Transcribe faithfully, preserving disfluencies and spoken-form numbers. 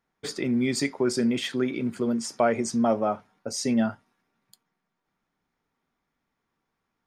His interest in music was initially influenced by his mother, a singer.